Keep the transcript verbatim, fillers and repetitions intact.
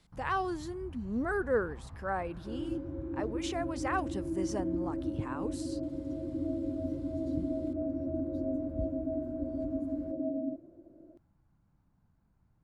"Thousand murders!" cried he. "I wish I was out of this unlucky house."